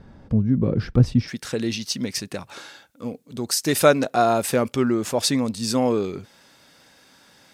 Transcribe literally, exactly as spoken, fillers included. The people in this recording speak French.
répondu bah, je sais pas si je suis très légitime, et cetera. Donc Stéphane a fait un peu le forcing en disant euh,